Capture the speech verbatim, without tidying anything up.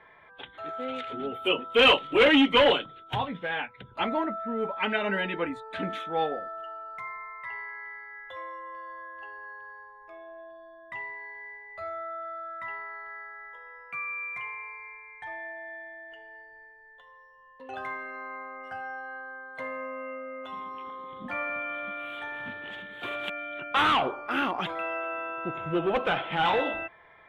Phil, Phil, where are you going? I'll be back. I'm going to prove I'm not under anybody's control. Ow! Ow! What the hell?